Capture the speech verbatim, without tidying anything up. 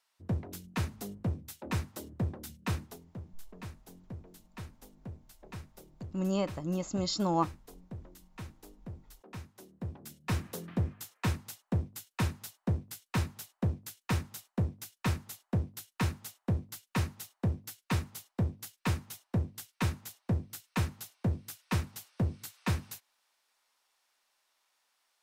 Мне это не смешно.